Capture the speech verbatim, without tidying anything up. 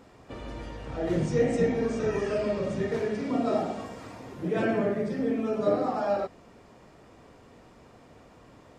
SCI సేకరించి మళ్ళా బియ్యాన్ని పట్టించి మిల్లుల ద్వారా